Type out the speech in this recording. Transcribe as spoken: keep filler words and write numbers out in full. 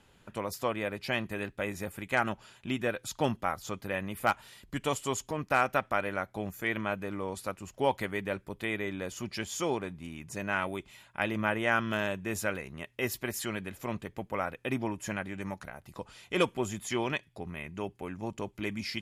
la storia recente del paese africano, leader scomparso tre anni fa. Piuttosto scontata appare la conferma dello status quo che vede al potere il successore di Zenawi, Ali Mariam Desalegn, espressione del Fronte Popolare Rivoluzionario Democratico, e l'opposizione, come dopo il voto plebiscitario